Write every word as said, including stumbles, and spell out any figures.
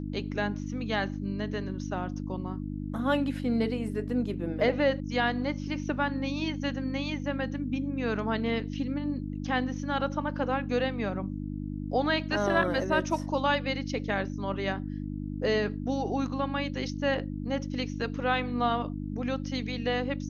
eklentisi mi gelsin, ne denirse artık ona. Hangi filmleri izledim gibi mi? Evet, yani Netflix'te ben neyi izledim neyi izlemedim bilmiyorum. Hani filmin kendisini aratana kadar göremiyorum. Onu ekleseler Aa, mesela evet. çok kolay veri çekersin oraya. Ee, bu uygulamayı da işte Netflix'le, Prime'la, Blue T V'le hepsi